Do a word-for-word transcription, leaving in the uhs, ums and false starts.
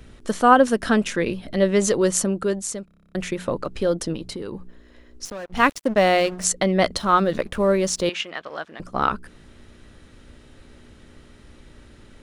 The thought of the country and a visit with some good, simple country folk appealed to me, too. So I packed the bags and met Tom at Victoria Station at eleven o'clock.